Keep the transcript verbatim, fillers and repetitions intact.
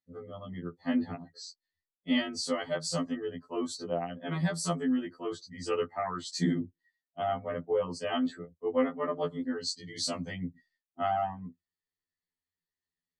the millimeter pentax. And so I have something really close to that. And I have something really close to these other powers too, um, when it boils down to it. But what, what I'm looking here is to do something um,